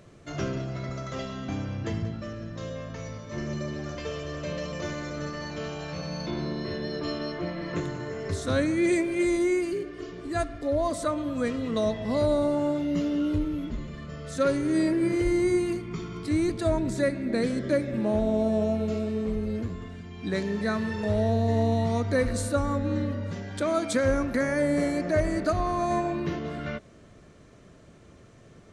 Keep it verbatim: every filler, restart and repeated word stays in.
誰願意一顆心永落空？誰願意只裝飾你的夢？寧任我的心在長期地痛。